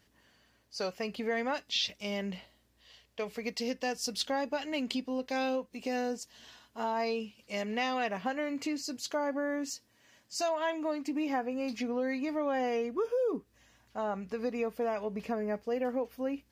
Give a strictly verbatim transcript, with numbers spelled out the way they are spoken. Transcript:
So thank you very much, and don't forget to hit that subscribe button and keep a lookout, because I am now at one hundred two subscribers, so I'm going to be having a jewelry giveaway. Woohoo! Um, the video for that will be coming up later, hopefully.